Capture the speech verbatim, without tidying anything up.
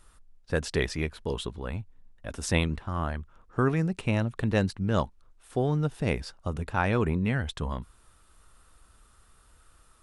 said Stacy explosively, at the same time hurling the can of condensed milk full in the face of the coyote nearest to him.